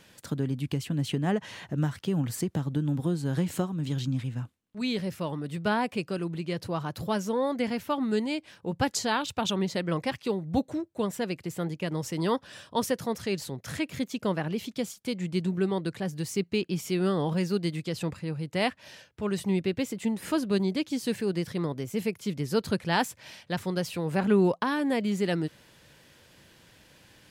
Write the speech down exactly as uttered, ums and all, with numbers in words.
de l'Éducation nationale, marquée, on le sait, par de nombreuses réformes, Virginie Riva. Oui, réforme du bac, école obligatoire à trois ans, des réformes menées au pas de charge par Jean-Michel Blanquer qui ont beaucoup coincé avec les syndicats d'enseignants. En cette rentrée, ils sont très critiques envers l'efficacité du dédoublement de classes de C P et C E un en réseau d'éducation prioritaire. Pour le S N U I P P, c'est une fausse bonne idée qui se fait au détriment des effectifs des autres classes. La Fondation Vers le Haut a analysé la mesure.